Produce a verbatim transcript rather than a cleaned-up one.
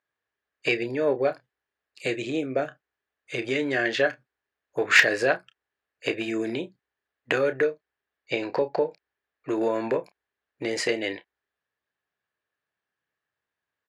Ebinyoobwa, ebihimba, ebyenyanja, obushaza, ebiyuuni, doodo, enkoko, luwombo n'ensenene.